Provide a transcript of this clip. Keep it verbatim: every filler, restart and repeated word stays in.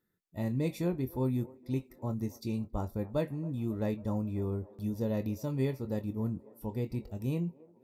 And make sure before you click on this change password button, you write down your user I D somewhere so that you don't forget it again.